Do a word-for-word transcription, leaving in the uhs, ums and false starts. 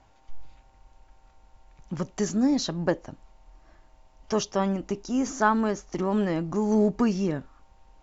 вот ты знаешь об этом то что они такие самые стремные глупые